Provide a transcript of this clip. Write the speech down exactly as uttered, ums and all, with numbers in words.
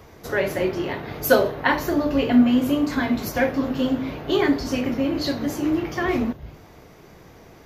Price idea. So absolutely amazing time to start looking and to take advantage of this unique time.